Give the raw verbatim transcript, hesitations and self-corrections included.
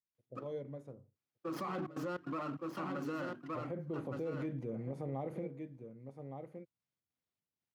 فطاير مثلا. انت صاحب مزاج بقى، انت صاحب مزاج بقى. بحب الفطاير جدا، مثلا عارف انت جدا مثلا عارف انت